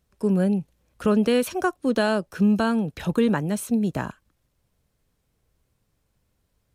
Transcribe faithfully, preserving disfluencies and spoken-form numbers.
꿈은 그런데 생각보다 금방 벽을 만났습니다.